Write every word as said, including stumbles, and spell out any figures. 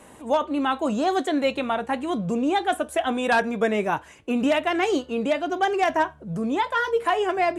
वो अपनी माँ को ये वचन दे के मारा था कि वो दुनिया का सबसे अमीर आदमी बनेगा, इंडिया का नहीं। इंडिया का तो बन गया था, दुनिया कहाँ दिखाई हमें अभी।